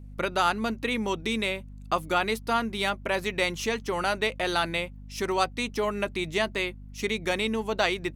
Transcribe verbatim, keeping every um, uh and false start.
ਪ੍ਰਧਾਨ ਮੰਤਰੀ ਮੋਦੀ ਨੇ ਅਫ਼ਗ਼ਾਨਿਸਤਾਨ ਦੀਆਂ ਪ੍ਰੈਜ਼ੀਡੈਂਸ਼ੀਅਲ ਚੋਣਾਂ ਦੇ ਐਲਾਨੇ ਸ਼ੁਰੂਆਤੀ ਚੋਣ ਨਤੀਜਿਆਂ ਤੇ ਸ਼੍ਰੀ ਗ਼ਨੀ ਨੂੰ ਵਧਾਈ ਦਿੱਤੀ।